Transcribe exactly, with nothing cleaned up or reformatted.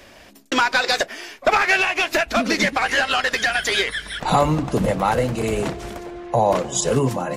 महाकाल का दबाकर लाकर से ठोक लीजिए, पांच हजार लौटे दिख जाना चाहिए। हम तुम्हें मारेंगे और जरूर मारेंगे।